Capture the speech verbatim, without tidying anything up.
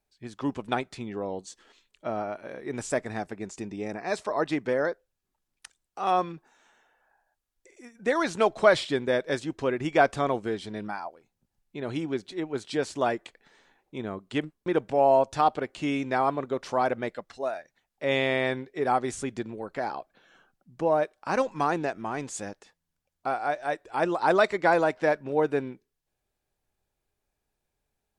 his group of nineteen-year-olds uh, in the second half against Indiana. As for R J Barrett, um, there is no question that, as you put it, he got tunnel vision in Maui. You know, he was. It was just like, you know, give me the ball, top of the key. Now I'm going to go try to make a play, and it obviously didn't work out. But I don't mind that mindset. I I I, I like a guy like that more than